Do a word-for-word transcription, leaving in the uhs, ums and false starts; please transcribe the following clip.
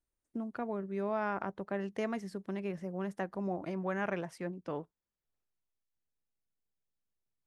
nunca volvió a, a tocar el tema y se supone que según está como en buena relación y todo.